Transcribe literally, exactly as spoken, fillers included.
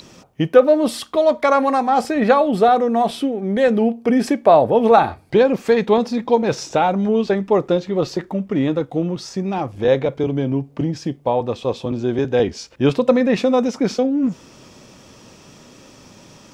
Então vamos colocar a mão na massa e já usar o nosso menu principal. Vamos lá. Perfeito. Antes de começarmos, é importante que você compreenda como se navega pelo menu principal da sua Sony Z V dez. Eu estou também deixando na descrição um